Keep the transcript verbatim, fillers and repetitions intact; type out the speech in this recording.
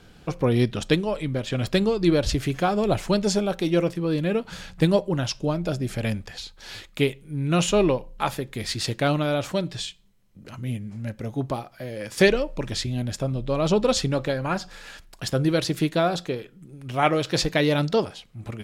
los proyectos, tengo inversiones, tengo diversificado las fuentes en las que yo recibo dinero, tengo unas cuantas diferentes, que no solo hace que si se cae una de las fuentes, a mí me preocupa eh, cero, porque siguen estando todas las otras, sino que además están diversificadas, que raro es que se cayeran todas, porque